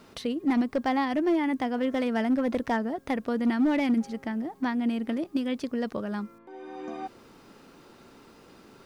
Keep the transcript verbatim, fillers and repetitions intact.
பற்றி நமக்கு பல அருமையான தகவல்களை வழங்குவதற்காக தற்போது நம்மோட இணைஞ்சிருக்காங்க. வாங்க நேயர்களே, நிகழ்ச்சிக்குள்ள போகலாம்.